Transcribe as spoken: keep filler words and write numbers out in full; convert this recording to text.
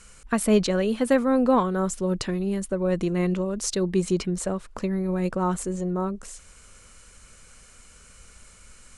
"I say, Jelly, has everyone gone?" asked Lord Tony as the worthy landlord still busied himself clearing away glasses and mugs.